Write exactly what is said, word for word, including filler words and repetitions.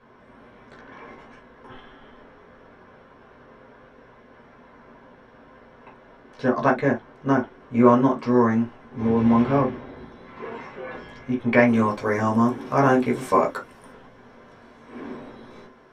So I don't care. No, you are not drawing more than one card. You can gain your three armor. I don't give a fuck.